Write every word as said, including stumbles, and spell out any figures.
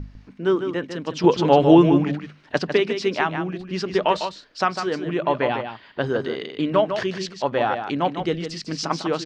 ned i den temperatur som overhovedet muligt. Altså begge ting er muligt, ligesom det også samtidig er muligt at være, hvad hedder det, enormt kritisk og være enormt idealistisk, men samtidig også